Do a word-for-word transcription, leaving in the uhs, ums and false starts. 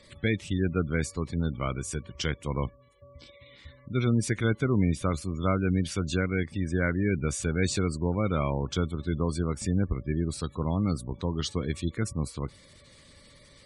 pet hiljada dvesta dvadeset četiri. Državni sekretar u Ministarstvu zdravlja Mirsad Đerlek izjavio je da se već razgovara o četvrtoj dozi vakcine protiv virusa korona zbog toga što efikasnost vakcine